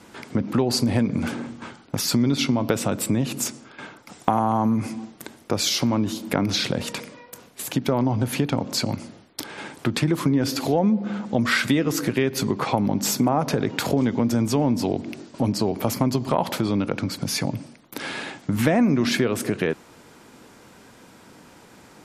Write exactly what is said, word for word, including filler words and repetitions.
mit bloßen Händen. Das ist zumindest schon mal besser als nichts. Ähm, das ist schon mal nicht ganz schlecht. Es gibt aber noch eine vierte Option. Du telefonierst rum, um schweres Gerät zu bekommen und smarte Elektronik und Sensoren so und so, was man so braucht für so eine Rettungsmission. Wenn du schweres Gerät